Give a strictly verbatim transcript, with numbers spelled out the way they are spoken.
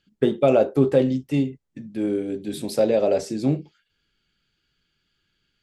ne paye pas la totalité de, de son salaire à la saison.